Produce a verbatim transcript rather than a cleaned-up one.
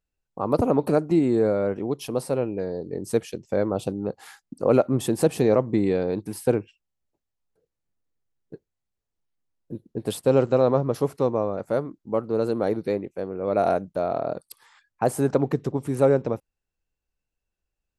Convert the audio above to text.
عامة انا ممكن ادي ريواتش مثلا لانسبشن، فاهم؟ عشان ولا مش انسبشن، يا ربي، انترستيلر. انترستيلر ده انا مهما شفته ما فاهم، برضه لازم اعيده تاني، فاهم؟ اللي هو لا انت حاسس ان انت ممكن تكون في زاويه انت ما